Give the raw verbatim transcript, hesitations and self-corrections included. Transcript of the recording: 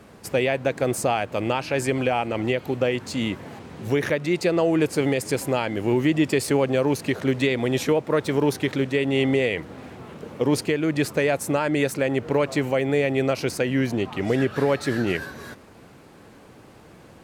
Стоять до конца. Это наша земля, нам некуда идти. Выходите на улицы вместе с нами. Вы увидите сегодня русских людей. Мы ничего против русских людей не имеем. Русские люди стоят с нами, если они против войны, они наши союзники. Мы не против них.